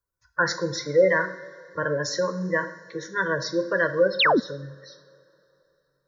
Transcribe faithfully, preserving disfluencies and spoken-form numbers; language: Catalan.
Es considera per la seva mida que és una relació per a dues persones.